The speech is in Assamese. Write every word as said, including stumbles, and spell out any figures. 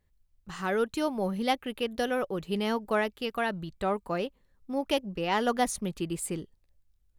ভাৰতীয় মহিলা ক্ৰিকেট দলৰ অধিনায়কগৰাকীয়ে কৰা বিতৰ্কই মোক এক বেয়া লগা স্মৃতি দিছিল।